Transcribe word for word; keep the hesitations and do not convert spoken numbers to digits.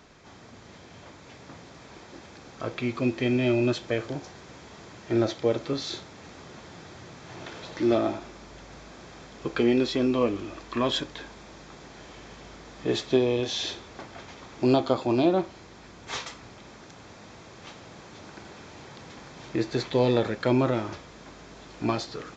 Aquí contiene un espejo en las puertas. La, lo que viene siendo el closet. Este es una cajonera. Y esta es toda la recámara master.